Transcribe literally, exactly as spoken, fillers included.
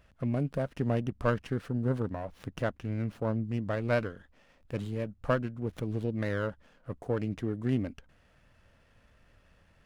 A month after my departure from Rivermouth, the captain informed me by letter that he had parted with the little mare according to agreement.